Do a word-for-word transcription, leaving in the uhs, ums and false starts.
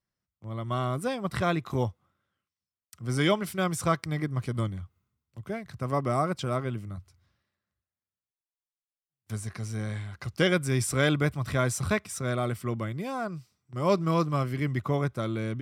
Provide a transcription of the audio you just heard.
אבל מה זה, היא מתחילה לקרוא. וזה יום לפני המשחק נגד מקדוניה. אוקיי? כתבה בארץ של אריה לבנת. וזה כזה, הכותרת זה ישראל ב' מתחילה לשחק, ישראל א' לא בעניין, מאוד מאוד מעבירים ביקורת על,